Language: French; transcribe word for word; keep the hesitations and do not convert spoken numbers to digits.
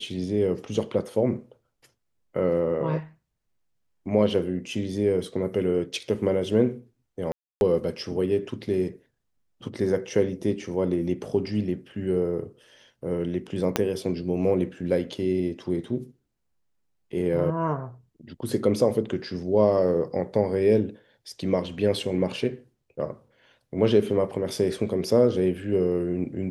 utilisé euh, plusieurs plateformes. Euh, Ouais. Moi, j'avais utilisé euh, ce qu'on appelle euh, TikTok Management. Et en gros, euh, bah, tu voyais toutes les, toutes les actualités, tu vois, les, les produits les plus, euh, euh, les plus intéressants du moment, les plus likés et tout et tout. Et euh, Ah, du coup, c'est comme ça en fait que tu vois euh, en temps réel ce qui marche bien sur le marché. Voilà. Donc, moi, j'avais fait ma première sélection comme ça. J'avais vu euh, une, une